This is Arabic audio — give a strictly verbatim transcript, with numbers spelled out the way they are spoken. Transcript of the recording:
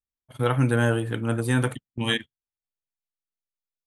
راح من دماغي ابن الذين ده كان اسمه ايه؟